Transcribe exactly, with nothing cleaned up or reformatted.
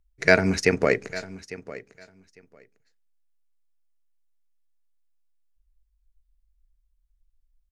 quedaras más tiempo ahí, pues. Quedaras más tiempo ahí, quedaras más tiempo ahí.